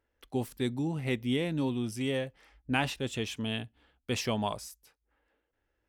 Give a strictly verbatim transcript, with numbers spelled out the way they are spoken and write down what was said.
گفتگو هدیه نوروزی نشر چشمه به شماست.